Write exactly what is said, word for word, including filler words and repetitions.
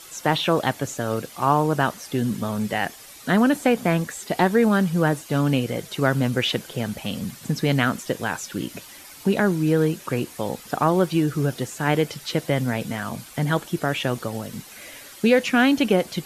special episode all about student loan debt. I want to say thanks to everyone who has donated to our membership campaign since we announced it last week. We are really grateful to all of you who have decided to chip in right now and help keep our show going. We are trying to get to